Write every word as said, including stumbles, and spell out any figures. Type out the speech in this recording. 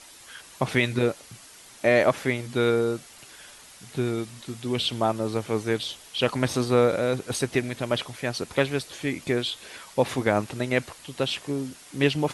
Ao fim de, é, ao fim de, de, de duas semanas a fazeres, já começas a, a, a sentir muita mais confiança. Porque às vezes tu ficas ofegante, nem é porque tu estás que- mesmo